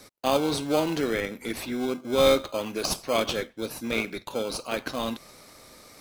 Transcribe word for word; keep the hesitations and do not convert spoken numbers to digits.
I was wondering if you would work on this project with me because I can't